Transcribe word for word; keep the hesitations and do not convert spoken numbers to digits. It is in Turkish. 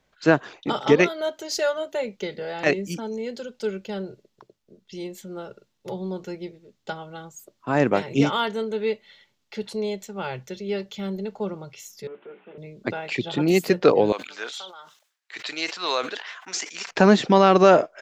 Mesela A- Ama gerek anlattığın şey ona denk geliyor. Yani yani i- insan niye durup dururken bir insana olmadığı gibi davransın? hayır bak Yani ya il, ardında bir kötü niyeti vardır ya kendini korumak istiyordur. Hani bak, belki kötü rahat niyeti de hissetmiyordur olabilir. falan. Kötü niyeti de olabilir. Ama mesela ilk tanışmalarda